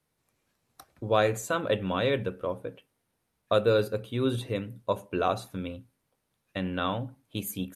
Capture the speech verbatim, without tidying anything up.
While some admired the prophet, others accused him of blasphemy, and now he seeks